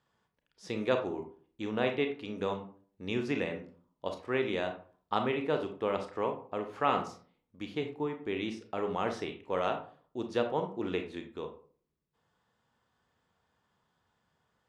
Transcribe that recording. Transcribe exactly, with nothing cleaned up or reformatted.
Singapore, United kingdom, New Zealand, Australia, America যুক্তৰাষ্ট্ৰ আৰু France, বিশেষকৈ পেৰিছ আৰু মাৰ্চেইত কৰা উদযাপন উল্লেখযোগ্য।